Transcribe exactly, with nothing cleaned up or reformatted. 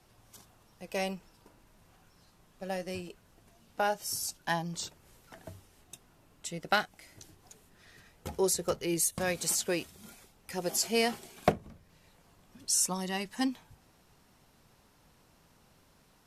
again below the baths and to the back. Also got these very discreet cupboards here, slide open.